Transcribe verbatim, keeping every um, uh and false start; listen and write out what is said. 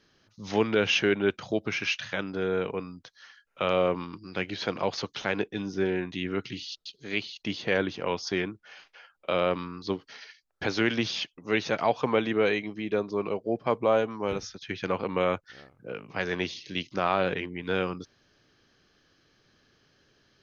wunderschöne tropische Strände und ähm, da gibt es dann auch so kleine Inseln, die wirklich richtig herrlich aussehen. Ähm, so persönlich würde ich dann auch immer lieber irgendwie dann so in Europa bleiben, weil das natürlich dann auch immer, Ja. äh, weiß ich nicht, liegt nahe irgendwie, ne? Und